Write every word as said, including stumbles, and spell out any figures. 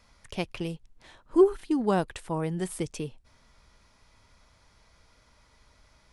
Keckley, who have you worked for in the city?